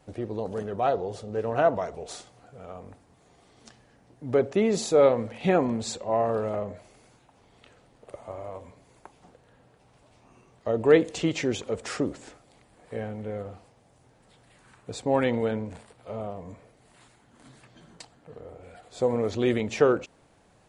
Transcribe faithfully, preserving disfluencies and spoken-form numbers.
And people don't bring their Bibles, and they don't have Bibles. Um, but these um, hymns are uh, uh, are great teachers of truth. And uh, this morning, when um, uh, someone was leaving church,